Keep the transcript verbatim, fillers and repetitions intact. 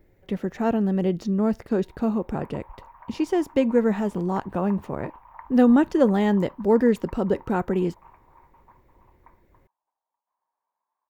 for Trout Unlimited's North Coast Coho project. She says Big River has a lot going for it, though much of the land that borders the public property is